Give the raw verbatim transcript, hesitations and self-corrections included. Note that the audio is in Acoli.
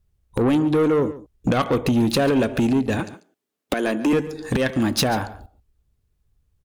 Owiny dolo dok otiyo calo lapilida pa ladit Riek Machar.